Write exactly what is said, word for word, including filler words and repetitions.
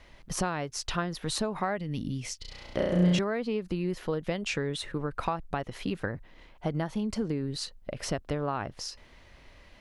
Besides, times were so hard in the East that the majority of the youthful adventurers who were caught by the fever had nothing to lose except their lives.